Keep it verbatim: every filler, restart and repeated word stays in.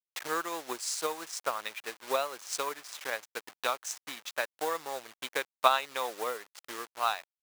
Turtle was so astonished as well as so distressed at the duck's speech that for a moment he could find no words to reply.